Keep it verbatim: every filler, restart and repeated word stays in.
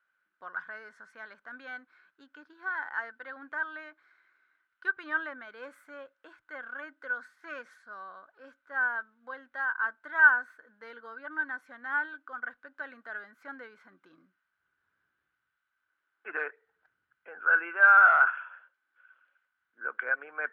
por las redes sociales también, y quería preguntarle qué opinión le merece este retroceso, esta vuelta atrás del gobierno nacional con respecto a la intervención de Vicentín. Mire, en realidad lo que a mí me